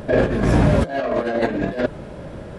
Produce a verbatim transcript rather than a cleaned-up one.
Battle record.